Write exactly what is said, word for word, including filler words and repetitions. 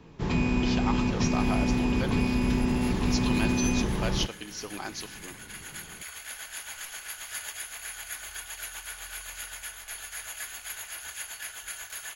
Ich erachte es daher als notwendig, Instrumente zur Preisstabilisierung einzuführen.